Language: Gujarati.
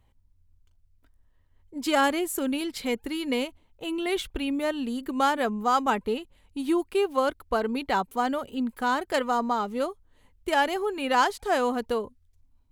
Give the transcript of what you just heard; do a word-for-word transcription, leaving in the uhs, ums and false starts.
જ્યારે સુનીલ છેત્રીને ઇંગ્લિશ પ્રીમિયર લીગમાં રમવા માટે યુ.કે. વર્ક પરમિટ આપવાનો ઇન્કાર કરવામાં આવ્યો ત્યારે હું નિરાશ થયો હતો.